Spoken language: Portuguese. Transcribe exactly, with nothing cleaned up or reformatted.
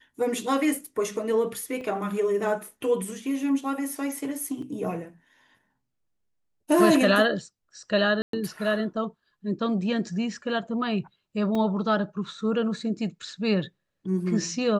Vamos lá ver se depois, quando ele perceber que é uma realidade de todos os dias, vamos lá ver se vai ser assim. E olha, Pois, se ai, calhar, se se calhar, se calhar então, então, diante disso, se calhar também é bom abordar a professora no sentido de perceber que uhum, se ele